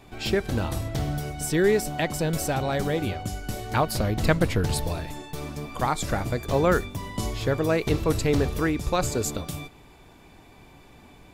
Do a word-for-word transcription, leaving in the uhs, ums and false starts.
shift knob, Sirius X M satellite radio, outside temperature display, cross traffic alert, Chevrolet Infotainment three Plus system,